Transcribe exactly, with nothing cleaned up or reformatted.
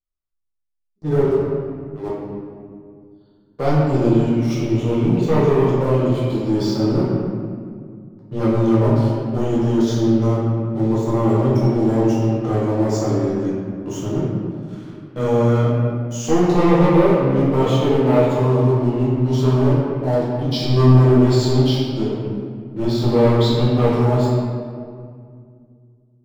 Evet. Ben e, ne düşündüğümü söyleyeyim. Biz her tarafta aynı fikirdeyiz seninle. Yani Yamal on yedi yaşında olmasına rağmen çok olağanüstü bir performans sergiledi bu sene. Ee, Sol tarafa da bir başka bir Barcelona'da bu, bu sene alt içinden böyle Messi'nin çıktı. Messi var, bir performans